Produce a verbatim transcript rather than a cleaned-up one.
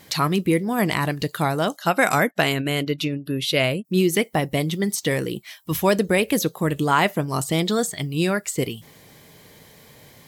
Tommy Beardmore and Adam DiCarlo. Cover art by Amanda June Boucher. Music by Benjamin Sturley. Before the Break is recorded live from Los Angeles and New York City.